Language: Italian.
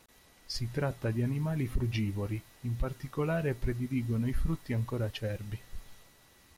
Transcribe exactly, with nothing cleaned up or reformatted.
Si tratta di animali frugivori, in particolare prediligono i frutti ancora acerbi.